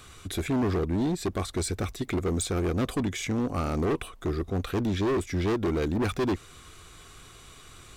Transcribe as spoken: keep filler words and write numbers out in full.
ce film aujourd'hui, c'est parce que cet article va me servir d'introduction à un autre que je compte rédiger au sujet de la liberté des...